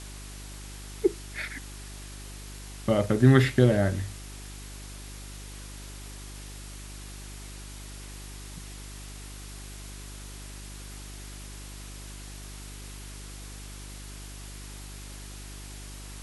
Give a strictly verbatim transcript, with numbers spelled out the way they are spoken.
ف- فدي مشكلة يعني.